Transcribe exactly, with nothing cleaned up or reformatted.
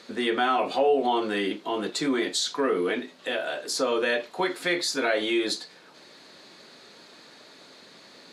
the amount of hole on the on the two inch screw. And uh, so that quick fix that I used